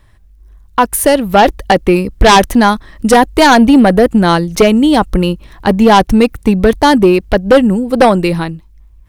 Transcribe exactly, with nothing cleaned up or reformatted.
ਅਕਸਰ ਵਰਤ ਅਤੇ ਪ੍ਰਾਰਥਨਾ ਜਾਂ ਧਿਆਨ ਦੀ ਮਦਦ ਨਾਲ ਜੈਨੀ ਆਪਣੇ ਅਧਿਆਤਮਿਕ ਤੀਬਰਤਾ ਦੇ ਪੱਧਰ ਨੂੰ ਵਧਾਉਂਦੇ ਹਨ।